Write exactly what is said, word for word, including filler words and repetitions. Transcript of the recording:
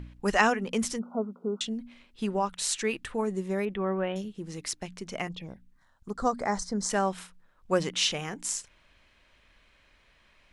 Without an instant's hesitation, he walked straight toward the very doorway he was expected to enter. Lecoq asked himself, was it chance?